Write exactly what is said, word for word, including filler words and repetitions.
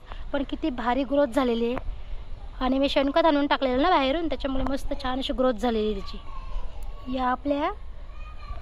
पण किती भारी ग्रोथ झालेली आहे. आणि मी शेणखत आणून टाकलेलं ना बाहेरून, त्याच्यामुळे मस्त छान अशी ग्रोथ झालेली त्याची. या आपल्या